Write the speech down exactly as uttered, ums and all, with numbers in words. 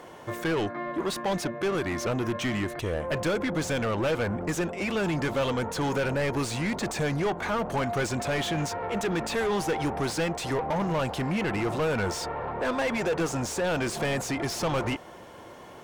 Fulfill your responsibilities under the duty of care. Adobe Presenter eleven is an e-learning development tool that enables you to turn your PowerPoint presentations into materials that you'll present to your online community of learners. Now maybe that doesn't sound as fancy as some of the